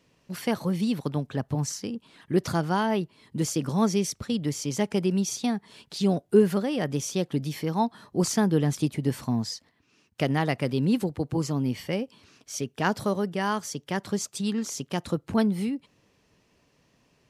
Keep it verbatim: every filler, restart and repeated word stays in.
Pour faire revivre donc la pensée, le travail de ces grands esprits, de ces académiciens qui ont œuvré à des siècles différents au sein de l'Institut de France. Canal Académie vous propose en effet ces quatre regards, ces quatre styles, ces quatre points de vue